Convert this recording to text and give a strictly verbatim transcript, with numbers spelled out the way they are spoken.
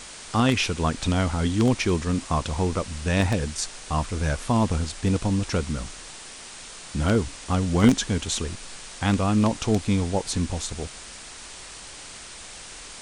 I should like to know how your children are to hold up their heads after their father has been upon the treadmill. No, I won't go to sleep, and I'm not talking of what's impossible.